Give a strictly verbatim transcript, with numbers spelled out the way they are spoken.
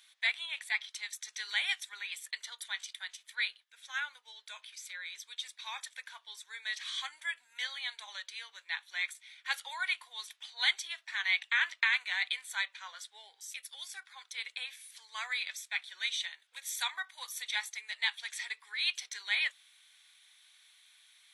begging executives to delay its release until twenty twenty-three. The Fly on the Wall docuseries, which is part of the couple's rumored one hundred million dollars deal with Netflix, has already caused plenty of panic and anger inside palace walls. It's also prompted a flurry of speculation, with some reports suggesting that Netflix had agreed to delay it.